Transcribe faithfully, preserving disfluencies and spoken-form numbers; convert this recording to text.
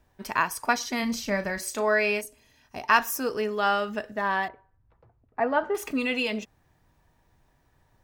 to ask questions, share their stories. I absolutely love that. I love this community and